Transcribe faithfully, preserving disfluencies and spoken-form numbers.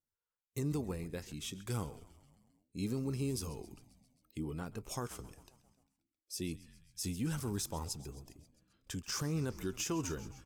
in the way that he should go. Even when he is old, he will not depart from it. See, see, you have a responsibility to train up your children